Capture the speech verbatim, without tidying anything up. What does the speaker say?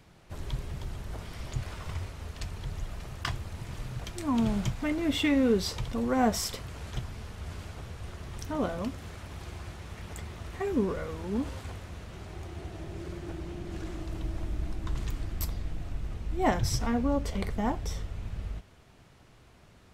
Oh, my new shoes! They'll rust. Hello. Hello. Yes, I will take that.